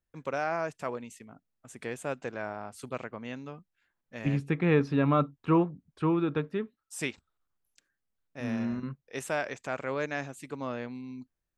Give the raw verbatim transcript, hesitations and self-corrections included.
temporada está buenísima, así que esa te la súper recomiendo. Eh, Dijiste que se llama True, True Detective. sí, eh, Mm, esa está re buena, es así como de un